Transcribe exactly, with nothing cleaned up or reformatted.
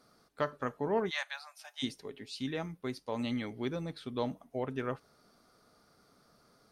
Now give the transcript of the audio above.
Как прокурор я обязан содействовать усилиям по исполнению выданных Судом ордеров.